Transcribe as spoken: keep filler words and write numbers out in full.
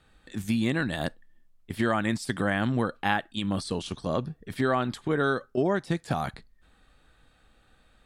the internet. If you're on Instagram, we're at Emo Social Club. If you're on Twitter or TikTok,